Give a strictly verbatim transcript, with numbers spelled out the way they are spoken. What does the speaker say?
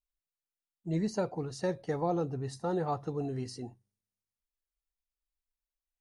nivîsa ku li ser kevalan dibistanê hatibû nivîsîn